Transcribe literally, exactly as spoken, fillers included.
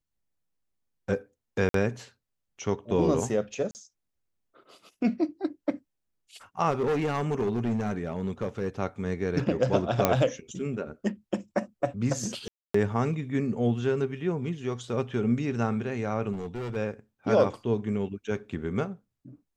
E- evet. Çok Onu nasıl doğru. yapacağız? Abi o yağmur olur iner ya. Onu kafaya takmaya gerek yok. Balıklar düşünsün de. Biz e, hangi gün olacağını biliyor muyuz? Yoksa atıyorum birdenbire yarın oluyor ve her Yok. hafta o gün olacak gibi mi?